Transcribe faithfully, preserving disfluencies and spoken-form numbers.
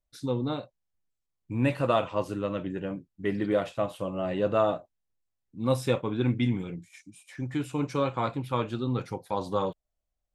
sınavına ne kadar hazırlanabilirim belli bir yaştan sonra ya da nasıl yapabilirim bilmiyorum. Çünkü sonuç olarak hakim savcılığın da çok fazla